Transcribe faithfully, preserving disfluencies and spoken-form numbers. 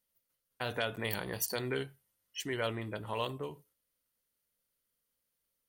Eltelt néhány esztendő, s mivel minden halandó